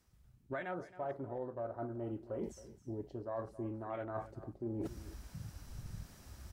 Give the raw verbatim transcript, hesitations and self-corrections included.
Right now the supply can hold about one hundred eighty plates, which is obviously not enough to completely